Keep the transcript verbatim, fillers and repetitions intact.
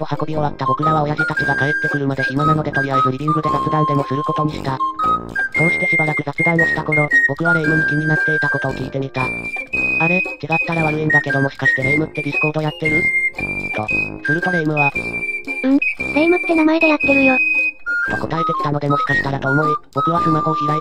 と運び終わった僕らは親父たちが帰ってくるまで暇なのでとりあえずリビングで雑談でもすることにした。そうしてしばらく雑談をした頃、僕はレイムに気になっていたことを聞いてみた。あれ、違ったら悪いんだけどもしかしてレイムってディスコードやってる？と。するとレイムは、うん、レイムって名前でやってるよ。と答えてきたのでもしかしたらと思い、僕はスマホを開い